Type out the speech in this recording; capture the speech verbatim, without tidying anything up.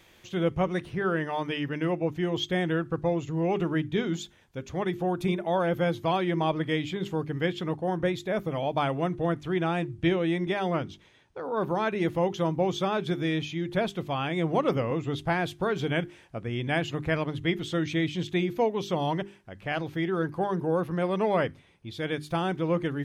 To the public hearing on the Renewable Fuel Standard proposed rule to reduce the twenty fourteen R F S volume obligations for conventional corn-based ethanol by one point three nine billion gallons. There were a variety of folks on both sides of the issue testifying, and one of those was past president of the National Cattlemen's Beef Association, Steve Fogelsong, a cattle feeder and corn grower from Illinois. He said it's time to look at